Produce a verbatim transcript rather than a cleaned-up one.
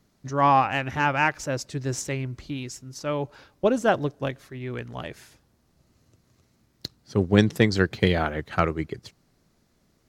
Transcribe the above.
draw and have access to the same piece. And so what does that look like for you in life? So when things are chaotic, how do we get through?